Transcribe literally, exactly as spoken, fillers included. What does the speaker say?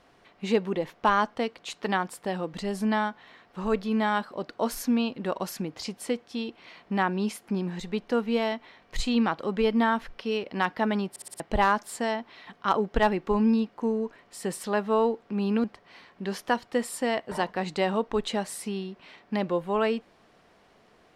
že bude v pátek čtrnáctého března v hodinách od osmi do osmi třicet na místním hřbitově přijímat objednávky na kamenické práce a úpravy pomníků se slevou minut. Dostavte se za každého počasí nebo volejte